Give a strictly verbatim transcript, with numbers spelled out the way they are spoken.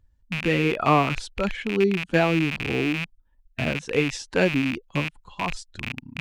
They are especially valuable as a study of costume.